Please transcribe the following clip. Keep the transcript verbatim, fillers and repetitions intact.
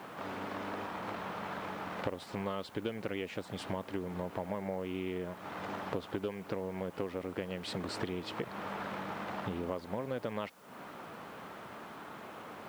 Просто на спидометр я сейчас не смотрю, но, по-моему, и по спидометру мы тоже разгоняемся быстрее теперь. И, возможно, это наш...